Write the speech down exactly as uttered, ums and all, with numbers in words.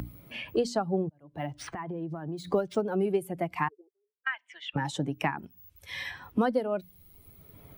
és a Hungaroperett sztárjaival Miskolcon a Művészetek Házában március másodikán. Magyarország